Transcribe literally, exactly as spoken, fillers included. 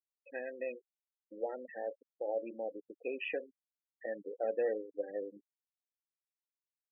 expanding. One has body modification and the other is wearing